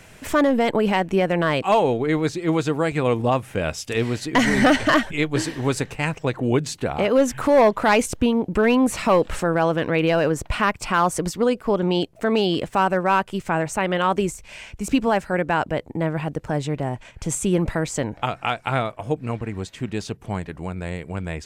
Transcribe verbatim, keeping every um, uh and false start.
fun event we had the other night? Oh, it was it was a regular love fest. It was it was, it was it was a Catholic Woodstock. It was cool. Christ being, brings hope for Relevant Radio. It was packed house. It was really cool to meet, for me, Father Rocky, Father Simon, all these these people I've heard about but never had the pleasure to to see in person. Uh, I I hope nobody was too disappointed when they when they